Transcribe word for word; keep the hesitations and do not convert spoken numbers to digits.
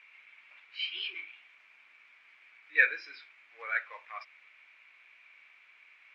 Jeannie? Yeah, this is what I call pasta.